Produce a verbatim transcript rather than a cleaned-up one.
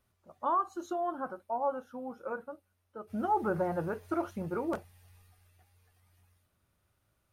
De âldste soan hat it âldershûs urven dat no bewenne wurdt troch syn broer.